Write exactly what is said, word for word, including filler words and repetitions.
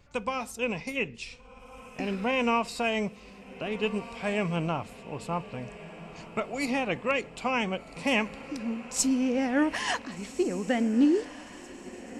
the bus in a hedge and ran off saying they didn't pay him enough or something. But we had a great time at camp. Oh dear, I feel the need